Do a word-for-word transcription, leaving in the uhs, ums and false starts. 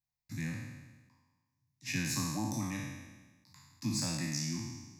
J'ai son reconnaît tout ça de Dieu.